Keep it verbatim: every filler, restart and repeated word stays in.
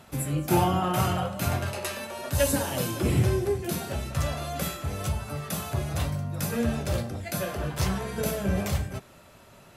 紫瓜，加菜。